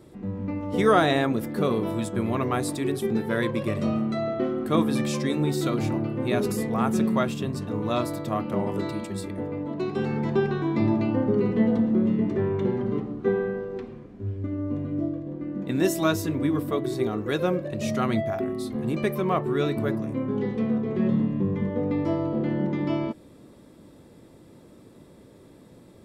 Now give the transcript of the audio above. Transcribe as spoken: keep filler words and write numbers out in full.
Here I am with Cove, who's been one of my students from the very beginning. Cove is extremely social. He asks lots of questions and loves to talk to all the teachers here. In this lesson, we were focusing on rhythm and strumming patterns, and he picked them up really quickly.